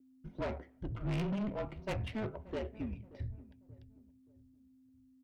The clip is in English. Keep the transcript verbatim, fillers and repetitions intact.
reflect the prevailing architecture of that period.